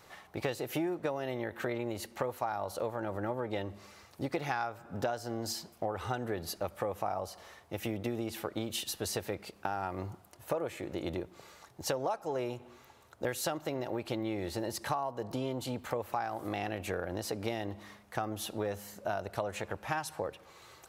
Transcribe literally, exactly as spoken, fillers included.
Because if you go in and you're creating these profiles over and over and over again, you could have dozens or hundreds of profiles if you do these for each specific um, photo shoot that you do. And so luckily, there's something that we can use, and it's called the D N G Profile Manager. And this, again, comes with uh, the Color Checker Passport.